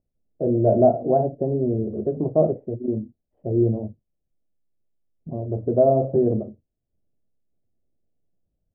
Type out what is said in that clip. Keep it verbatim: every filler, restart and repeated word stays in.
لا لا، واحد تاني اسمه صقر الشاهين. شاهين هو. آه، بس ده طير بقى.